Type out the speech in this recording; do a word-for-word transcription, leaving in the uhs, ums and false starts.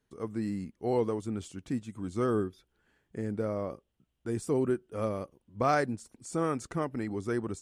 of the oil that was in the strategic reserves, and uh, they sold it. Uh, Biden's son's company was able to